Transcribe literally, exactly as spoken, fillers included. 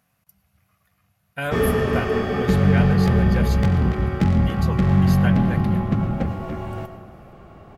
Ha enfrontat algunes vegades a l'exèrcit turc dins el Kurdistan iraquià.